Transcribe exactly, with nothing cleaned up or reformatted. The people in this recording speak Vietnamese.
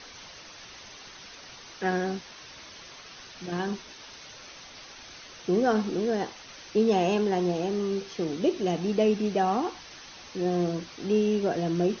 À, vâng, đúng rồi, đúng rồi ạ. Như nhà em là nhà em chủ đích là đi đây đi đó, ờ, đi gọi là mấy